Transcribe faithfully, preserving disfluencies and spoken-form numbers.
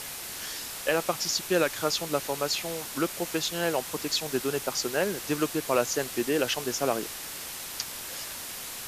Elle a participé à la création de la formation Le professionnel en protection des données personnelles, développée par la C N P D et la Chambre des salariés.